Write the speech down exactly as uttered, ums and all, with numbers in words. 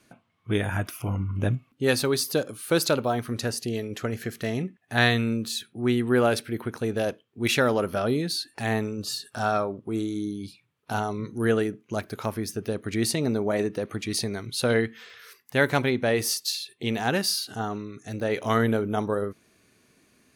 we had from them? Yeah, so we st- first started buying from Testy in twenty fifteen, and we realized pretty quickly that we share a lot of values, and uh, we um, really like the coffees that they're producing and the way that they're producing them. So they're a company based in Addis, um, and they own a number of